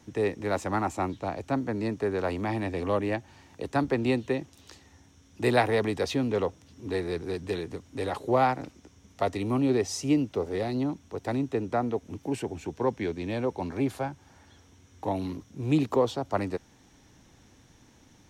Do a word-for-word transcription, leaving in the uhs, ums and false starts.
de, de la Semana Santa, están pendientes de las imágenes de gloria, están pendientes de la rehabilitación de los de, de, de, de, de, del ajuar, patrimonio de cientos de años, pues están intentando, incluso con su propio dinero, con rifa, con mil cosas para intentar.